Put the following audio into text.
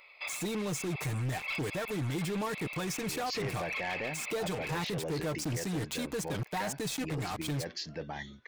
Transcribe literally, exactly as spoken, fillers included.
Seamlessly connect with every major marketplace and shopping cart. Schedule package pickups and see your cheapest and fastest shipping options.